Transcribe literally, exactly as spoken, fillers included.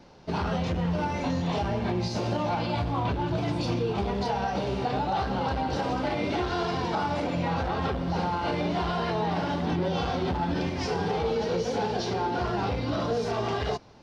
โรงเรียนของพระพุทธศิรินะคะแล้วก็วันโชว์ได้ได้ได้